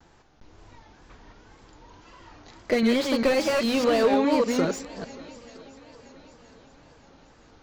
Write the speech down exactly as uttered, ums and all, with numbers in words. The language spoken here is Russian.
Конечно, красивая, умница.